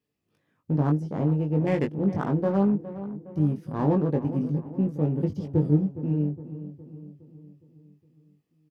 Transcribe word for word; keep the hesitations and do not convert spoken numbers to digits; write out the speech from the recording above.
Und da haben sich einige gemeldet, unter anderem die Frauen oder die Geliebten von richtig berühmten